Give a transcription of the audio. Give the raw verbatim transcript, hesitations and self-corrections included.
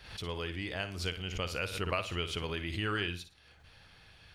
Sheva Levi and the second Nishmas Esther Bas Rabbi Sheva Levi. Here is